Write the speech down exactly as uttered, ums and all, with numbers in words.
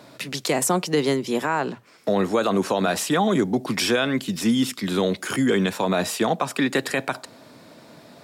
publications qui deviennent virales. On le voit dans nos formations. Il y a beaucoup de jeunes qui disent qu'ils ont cru à une information parce qu'elle était très partagée.